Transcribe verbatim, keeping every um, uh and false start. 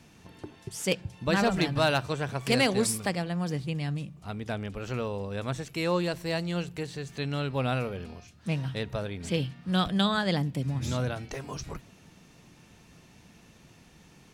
Sí. Vais a flipar las cosas que hacía. Que me gusta hombre. Que hablemos de cine a mí. A mí también, por eso lo. Además es que hoy hace años que se estrenó el. Bueno, ahora lo veremos. Venga. El Padrino. Sí, no, no adelantemos. No adelantemos porque.